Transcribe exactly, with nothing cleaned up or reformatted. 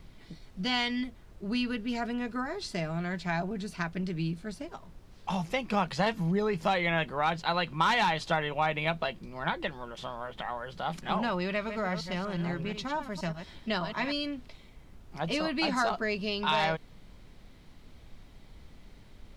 then we would be having a garage sale, and our child would just happen to be for sale. Oh, thank God, because I really thought you were going to have a garage. I like my eyes started widening up. Like, we're not getting rid of some of our Star Wars stuff. No, no, we would have a garage sale, and there would be a child for sale. No, I mean, it would be heartbreaking, but